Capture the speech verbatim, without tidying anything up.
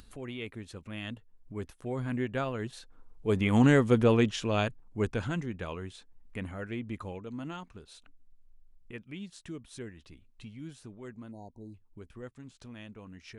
forty acres of land worth four hundred dollars, or the owner of a village lot worth one hundred dollars can hardly be called a monopolist. It leads to absurdity to use the word monopoly with reference to land ownership